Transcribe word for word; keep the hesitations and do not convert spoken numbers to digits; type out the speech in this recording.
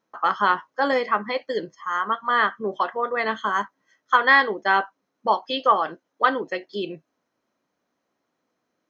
อะค่ะ ก็เลยทำให้ตื่นช้ามาก ๆ หนูขอโทษด้วยนะคะ คราวหน้าหนูจะบอกพี่ก่อนว่าหนูจะกิน